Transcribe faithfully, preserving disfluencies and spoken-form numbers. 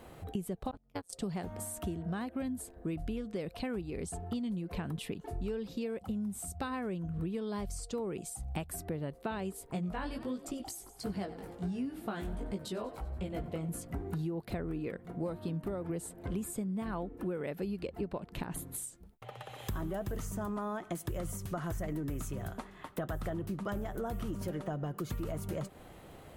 is a podcast to help skilled migrants rebuild their careers in a new country. You'll hear inspiring real-life stories, expert advice, and valuable tips to help you find a job and advance your career. Work in progress. Listen now wherever you get your podcasts. Anda bersama S B S Bahasa Indonesia. Dapatkan lebih banyak lagi cerita bagus di S B S.